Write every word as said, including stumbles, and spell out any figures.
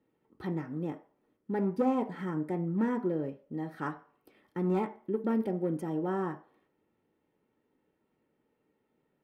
ผนังเนี่ยมันแยกห่างกันมากเลยนะคะอันเนี้ยลูกบ้านกังวลใจว่า